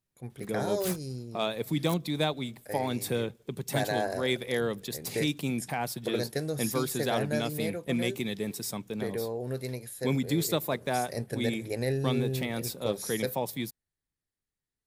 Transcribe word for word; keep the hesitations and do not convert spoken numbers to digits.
complicado y... Uh, if we don't do that, we fall eh, into the potential para, grave error of just de, taking passages entiendo, and verses sí out of nothing and making it into something else. Uno tiene que ser, when we do stuff like that, we run the chance of creating false views